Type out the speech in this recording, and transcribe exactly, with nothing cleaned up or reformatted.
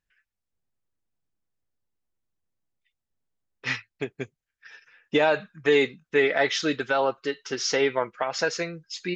Yeah, they they actually developed it to save on processing speed.